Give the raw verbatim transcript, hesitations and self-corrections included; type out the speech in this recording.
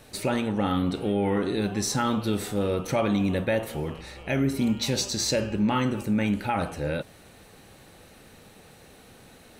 flying around, or uh, the sound of uh, traveling in a Bedford, everything just to set the mind of the main character.